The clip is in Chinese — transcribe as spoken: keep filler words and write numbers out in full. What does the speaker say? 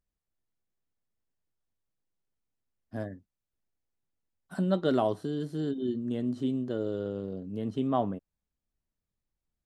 哎，啊，那个老师是年轻的，年轻貌美。